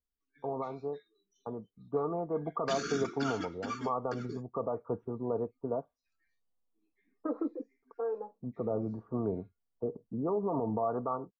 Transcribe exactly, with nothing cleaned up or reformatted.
Ama bence hani dövmeye de bu kadar şey yapılmamalı ya. Madem bizi bu kadar kaçırdılar ettiler, Öyle. bu kadar da düşünmeyelim. E, iyi o zaman bari ben